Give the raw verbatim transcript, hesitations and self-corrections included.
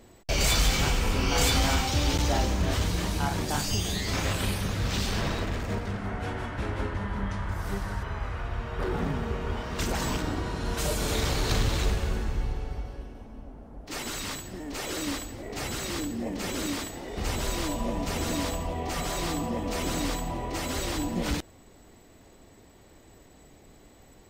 maksimalnya tinggalkan harta ini.